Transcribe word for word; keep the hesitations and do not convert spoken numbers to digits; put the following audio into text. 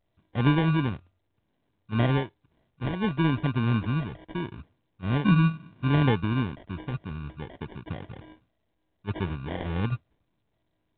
Everywhere he went. Meta, Meta's doing something ingenious, too. Right? Mm-hmm. He learned obedience through systems that Sixer tells us. Which is good.